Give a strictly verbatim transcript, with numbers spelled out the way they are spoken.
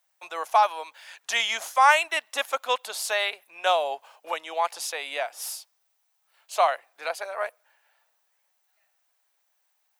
there were five of them. Do you find it difficult to say no when you want to say yes? Sorry, did I say that right?